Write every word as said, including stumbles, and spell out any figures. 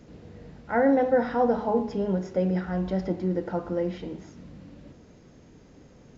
I remember how the whole team would stay behind just to do the calculations.